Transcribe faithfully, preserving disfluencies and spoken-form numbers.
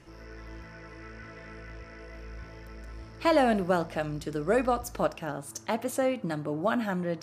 Hello and welcome to the Robots Podcast, episode number one hundred